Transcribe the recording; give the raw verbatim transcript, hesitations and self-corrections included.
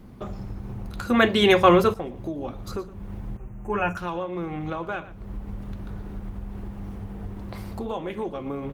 คือมันดีในความรู้สึกของกูอะคือกูรักเขาอะมึงแล้วแบบกูบอกไม่ถูกอะมึง